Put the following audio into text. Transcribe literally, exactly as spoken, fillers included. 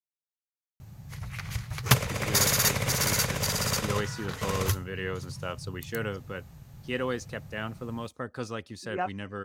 You always see the photos and videos and stuff, so we should have, but he had always kept down for the most part, because like you said, yep. we never